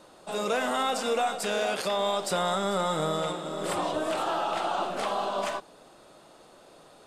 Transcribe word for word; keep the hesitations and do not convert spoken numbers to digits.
حضرت خاتم